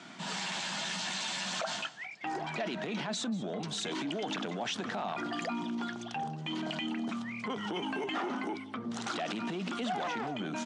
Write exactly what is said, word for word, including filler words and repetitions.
Daddy Pig has some warm, soapy water to wash the car. Daddy Pig is washing the roof.